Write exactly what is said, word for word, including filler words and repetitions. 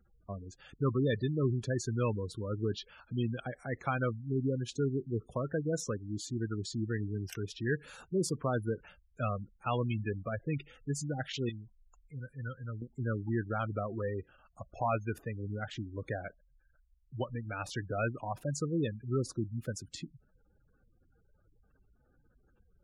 on this. No, but yeah, I didn't know who Tyson Milmos was, which, I mean, I, I kind of maybe understood with, with Clark, I guess, like receiver to receiver, and he's in his first year. I'm a little surprised that um, Alameen didn't, but I think this is actually, in a, in a, in a, in a weird roundabout way, a positive thing when you actually look at what McMaster does offensively and realistically defensive too.